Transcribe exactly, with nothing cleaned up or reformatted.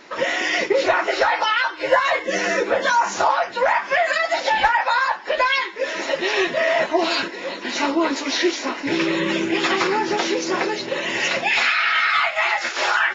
Ich werde dich einfach abknallen! Mit Assault-Rifle werde ich dich einfach abknallen! Oh, dieser Hurensohn schießt auf mich! Dieser Hurensohn schießt auf mich!